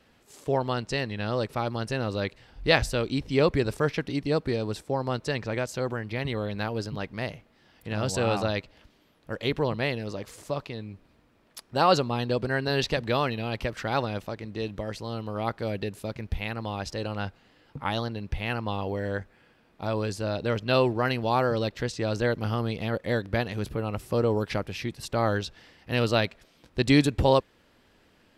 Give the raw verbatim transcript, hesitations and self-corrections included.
four months in, you know, like five months in, I was like, yeah. So Ethiopia, the first trip to Ethiopia was four months in, because I got sober in January, and that was in like May, you know. Oh, so wow. It was like, or April or May, and it was like fucking, that was a mind opener. And then I just kept going, you know. I kept traveling. I fucking did Barcelona, Morocco. I did fucking Panama. I stayed on a island in Panama where I was, uh, there was no running water or electricity. I was there with my homie Eric Bennett, who was putting on a photo workshop to shoot the stars. And it was like, the dudes would pull up